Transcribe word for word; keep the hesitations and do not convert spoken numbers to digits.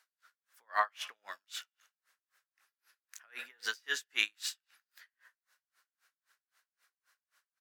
for our storms. How he gives us his peace